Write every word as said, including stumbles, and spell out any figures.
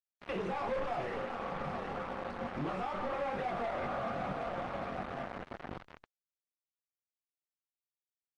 मजाक होता है, मजाक उड़ाया जाता है।